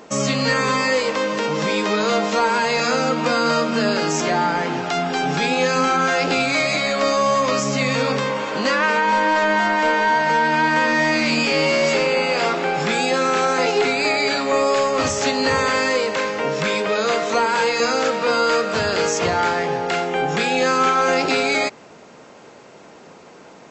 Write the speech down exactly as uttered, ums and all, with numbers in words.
Tonight we will fly above the sky. We are heroes tonight. Yeah, we are heroes tonight. We will fly above the sky. We are